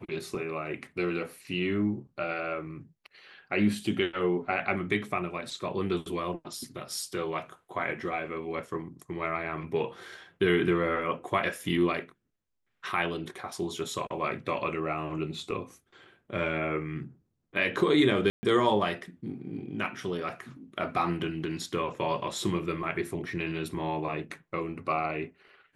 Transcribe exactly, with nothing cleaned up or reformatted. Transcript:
obviously, like there are a few. Um, I used to go. I, I'm a big fan of like Scotland as well. That's that's still like quite a drive away from from where I am, but there there are quite a few like Highland castles just sort of like dotted around and stuff. Um, uh, you know, they're, they're all like naturally like abandoned and stuff, or, or some of them might be functioning as more like owned by